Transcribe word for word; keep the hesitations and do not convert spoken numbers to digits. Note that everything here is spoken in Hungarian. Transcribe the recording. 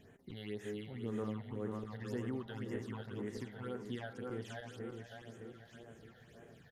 és úgy gondolom, hogy ez egy jó figyelés a részükről, kiálltak és